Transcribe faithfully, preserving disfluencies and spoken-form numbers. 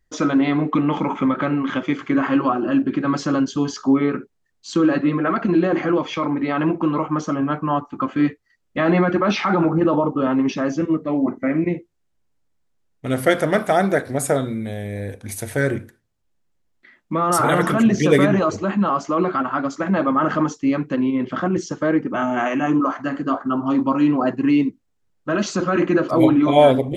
مثلا ايه، ممكن نخرج في مكان خفيف كده حلو على القلب كده، مثلا سو سكوير، السوق القديم، الاماكن اللي هي الحلوه في شرم دي يعني. ممكن نروح مثلا هناك نقعد في كافيه، يعني ما تبقاش حاجه مجهده برضو، يعني مش عايزين نطول، فاهمني؟ ما انا فاهم. طب ما انت عندك مثلا آه، السفاري. ما انا السفاري انا اماكن مخلي جميله السفاري، جدا. اصل احنا اصل اقول لك على حاجه، اصل احنا يبقى معانا خمس ايام تانيين، فخلي السفاري تبقى عيله يوم لوحدها كده واحنا مهيبرين وقادرين. بلاش سفاري كده في اول اه يوم آه، يعني. طب